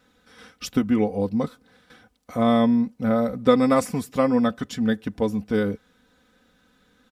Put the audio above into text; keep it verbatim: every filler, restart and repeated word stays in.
što je bilo odmah. Um, da na naslovnu stranu nakačim neke poznate